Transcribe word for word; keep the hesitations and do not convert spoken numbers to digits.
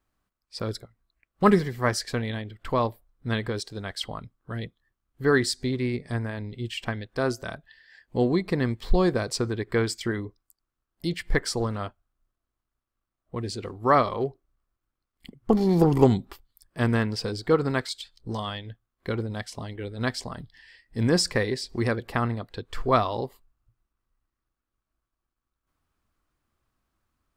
So it's going one, two, three, four, five, six, seven, eight, nine, twelve, and then it goes to the next one, right? Very speedy, and then each time it does that. Well, we can employ that so that it goes through each pixel in a, what is it, a row, and then says go to the next line, go to the next line, go to the next line. In this case, we have it counting up to twelve.